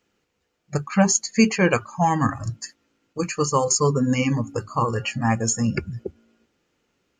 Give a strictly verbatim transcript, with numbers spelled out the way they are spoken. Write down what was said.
The crest featured a cormorant, which was also the name of the college magazine.